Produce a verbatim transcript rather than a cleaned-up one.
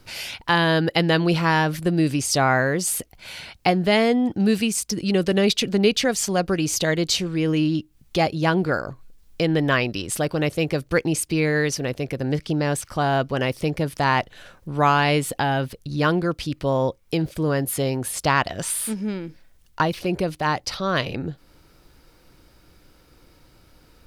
Um, and then we have the movie stars. And then movies, you know, the nature, the nature of celebrity started to really get younger in the nineties. Like when I think of Britney Spears, when I think of the Mickey Mouse Club, when I think of that rise of younger people influencing status, mm-hmm. I think of that time